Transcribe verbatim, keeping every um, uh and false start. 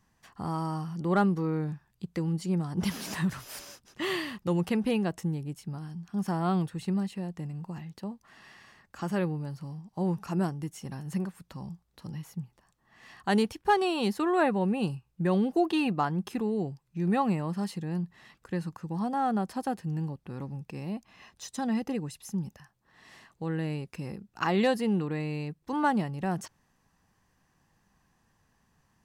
아, 노란불 이때 움직이면 안 됩니다, 여러분. 너무 캠페인 같은 얘기지만 항상 조심하셔야 되는 거 알죠? 가사를 보면서 어우 가면 안 되지 라는 생각부터 저는 했습니다. 아니 티파니 솔로 앨범이 명곡이 많기로 유명해요, 사실은. 그래서 그거 하나하나 찾아 듣는 것도 여러분께 추천을 해드리고 싶습니다. 원래 이렇게 알려진 노래뿐만이 아니라